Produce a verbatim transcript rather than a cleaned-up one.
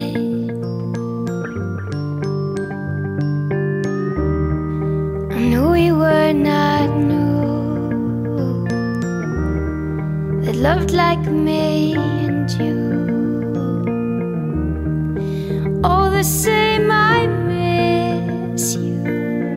knew we were not new, that loved like me and you. All the same, I miss you.